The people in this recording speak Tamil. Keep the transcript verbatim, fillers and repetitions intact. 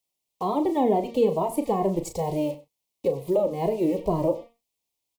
ஆண்டு நாள் அறிக்கையை வாசிக்க ஆரம்பிச்சிட்டாரே, எவ்வளோ நேரம் இழுப்பாரோ.